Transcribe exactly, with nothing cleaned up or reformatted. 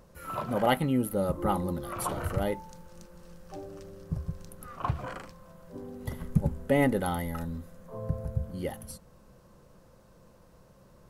No, but I can use the brown limonite stuff, right? Well, banded iron, yes.